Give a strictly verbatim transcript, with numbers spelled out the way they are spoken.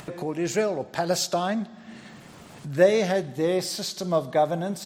called Israel or Palestine. They had their system of governance.